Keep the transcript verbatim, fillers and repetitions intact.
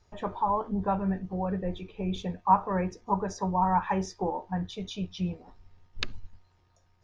Metropolitan Government Board of Education operates Ogasawara High School on Chichi-jima.